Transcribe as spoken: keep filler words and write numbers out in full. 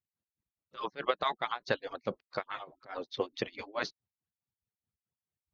तो फिर बताओ कहाँ चले, मतलब कहाँ का सोच रही हो बस।